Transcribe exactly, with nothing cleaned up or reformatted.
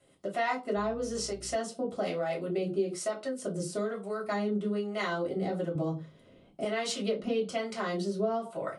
The fact that I was a successful playwright would make the acceptance of the sort of work I am doing now inevitable, and I should get paid ten times as well for it.